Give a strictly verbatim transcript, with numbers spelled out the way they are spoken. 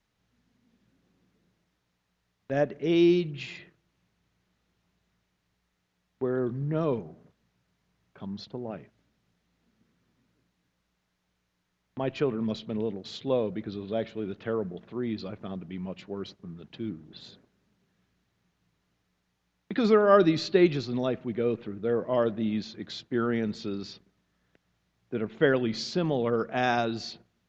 That age where no comes to life. My children must have been a little slow because it was actually the terrible threes I found to be much worse than the twos. Because there are these stages in life we go through. There are these experiences that are fairly similar as